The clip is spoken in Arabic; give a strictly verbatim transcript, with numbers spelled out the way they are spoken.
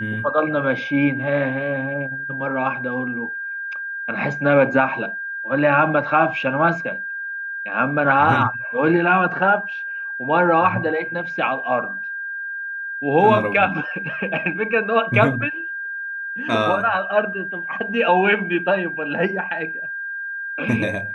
مم. وفضلنا ماشيين، ها ها ها مره واحده اقول له انا حاسس ان انا بتزحلق. اقول لي يا عم ما تخافش انا ماسكك، يا عم انا هقع. يقول لي لا ما تخافش. ومره واحده لقيت نفسي على الارض يا وهو نهار ابيض. مكمل. الفكره ان هو كمل وانا اه. على الارض. طب حد يقومني طيب ولا اي حاجه.